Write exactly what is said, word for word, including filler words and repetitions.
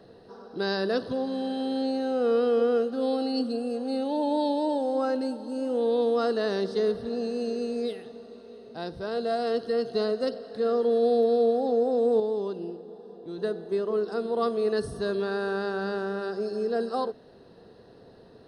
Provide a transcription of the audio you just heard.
ما لكم من دونه من ولي ولا شفيع أفلا تتذكرون يدبر الأمر من السماء إلى الأرض